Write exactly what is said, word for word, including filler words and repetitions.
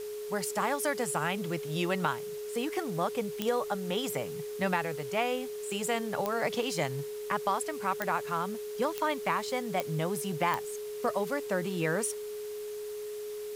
where styles are designed with you in mind, so you can look and feel amazing, no matter the day, season, or occasion. At Boston Proper dot com, you'll find fashion that knows you best. For over thirty years,